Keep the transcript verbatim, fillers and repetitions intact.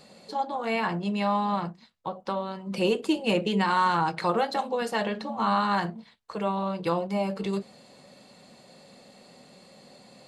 선호해? 아니면 어떤 데이팅 앱이나 결혼정보회사를 통한 그런 연애, 그리고